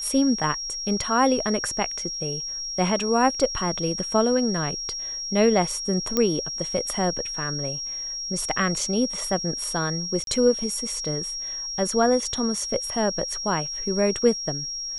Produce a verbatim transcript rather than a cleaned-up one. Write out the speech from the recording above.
It seemed that, entirely unexpectedly, they had arrived at Padley the following night no less than three of the Fitzherbert family, Mister Anthony, the seventh son, with two of his sisters, as well as Thomas Fitzherbert's wife, who rode with them.